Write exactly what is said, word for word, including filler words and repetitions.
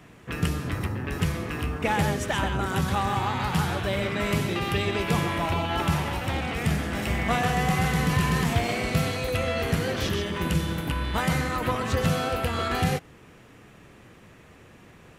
Gotta start my car, they made me baby gonna fall. Well, hey, little sugar, well, won't you gonna